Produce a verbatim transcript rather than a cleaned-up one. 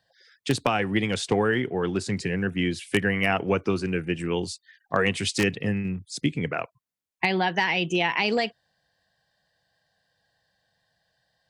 just by reading a story or listening to interviews, figuring out what those individuals are interested in speaking about. I love that idea. I like